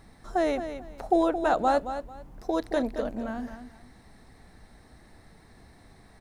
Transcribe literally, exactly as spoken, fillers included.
เคยพูดแบบว่าพูดเกินๆนะ